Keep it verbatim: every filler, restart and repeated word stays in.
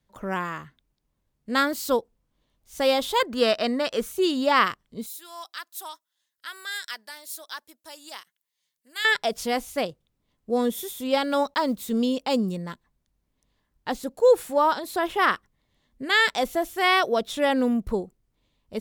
koraa. Nanso, sɛ yɛhwɛ deɛ ɛnɛ ɛsiiɛ a nsuo atɔ ama adan so apepa yi a, na ɛkyerɛ sɛ wɔn nsusuiɛ no antumi anyina. Asukuufoɔ nso hwɛ a na ɛsɛ sɛ wɔkyerɛ no mpo.